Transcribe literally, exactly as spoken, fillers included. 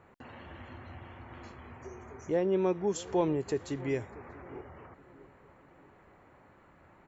я не могу вспомнить о тебе